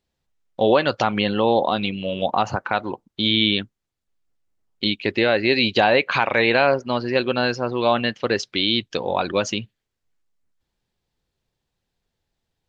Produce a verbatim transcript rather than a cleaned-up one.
O bueno, también lo animó a sacarlo. Y, y qué te iba a decir, y ya de carreras, no sé si alguna vez has jugado Need for Speed o algo así.